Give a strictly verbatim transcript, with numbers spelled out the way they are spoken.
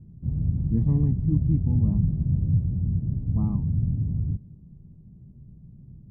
There's only two people left. Wow.